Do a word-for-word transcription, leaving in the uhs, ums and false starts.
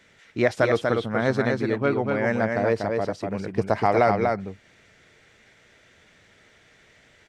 Y hasta y los, hasta los personajes, personajes en el videojuego mueven la cabeza para simular que estás hablando. hablando.